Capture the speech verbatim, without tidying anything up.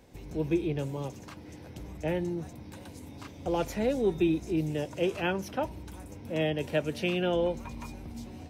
will be in a mug, and a latte will be in an eight ounce cup, and a cappuccino